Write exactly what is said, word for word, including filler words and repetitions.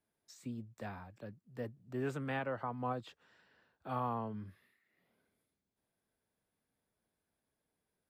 see that. That that it doesn't matter how much um